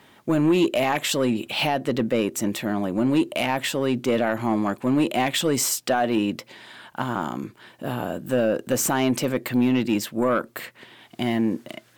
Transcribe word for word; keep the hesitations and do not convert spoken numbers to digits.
when we actually had the debates internally, when we actually did our homework, when we actually studied um, uh, the the scientific community's work and